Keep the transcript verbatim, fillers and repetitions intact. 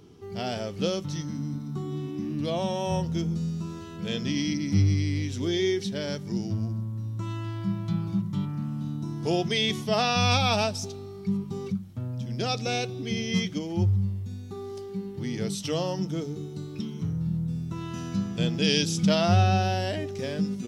I have loved you longer than these waves have rolled. Hold me fast, do not let me go. We are stronger than this tide can flow.